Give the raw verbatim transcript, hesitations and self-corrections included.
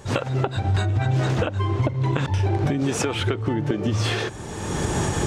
Ты несешь какую-то дичь.